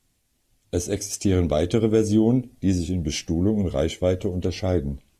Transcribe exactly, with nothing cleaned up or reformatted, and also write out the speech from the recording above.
Es existieren weitere Versionen, die sich in Bestuhlung und Reichweite unterscheiden.